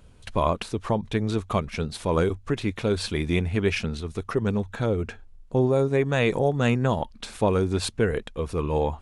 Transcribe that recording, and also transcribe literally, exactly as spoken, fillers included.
But the promptings of conscience follow pretty closely the inhibitions of the criminal code, although they may or may not follow the spirit of the law.